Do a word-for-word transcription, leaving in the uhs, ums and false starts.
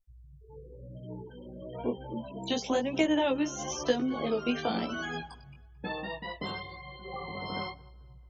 Just let him get it out of his system. It'll be fine.